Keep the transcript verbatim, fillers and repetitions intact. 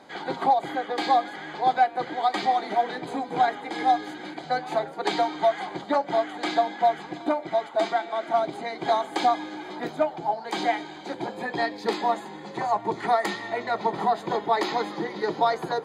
The cost of the rocks, I'm at the block party holding two plastic cups. Nunchucks for the young bucks, young bucks and young bucks. Young bucks that rap my time, tear y'all stuff. You don't own a gat, just pretend that you must. Get uppercut, ain't never crushed nobody, cause hit your biceps.